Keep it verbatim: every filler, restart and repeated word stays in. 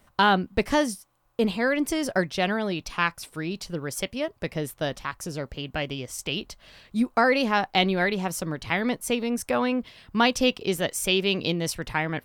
Um, because inheritances are generally tax-free to the recipient because the taxes are paid by the estate. You already have, and you already have some retirement savings going. My take is that saving in this retirement